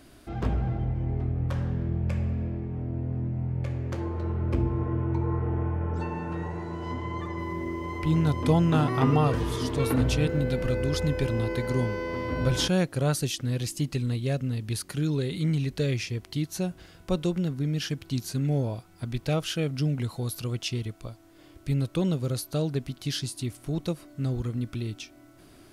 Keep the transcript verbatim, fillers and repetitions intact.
Пиннатонна амарус, что означает недобродушный пернатый гром. Большая красочная растительноядная бескрылая и нелетающая птица, подобно вымершей птице Моа, обитавшая в джунглях острова Черепа. Пиннатонна вырастал до пяти-шести футов на уровне плеч.